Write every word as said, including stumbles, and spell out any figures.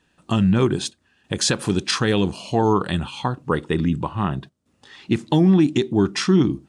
unnoticed, except for the trail of horror and heartbreak they leave behind. If only it were true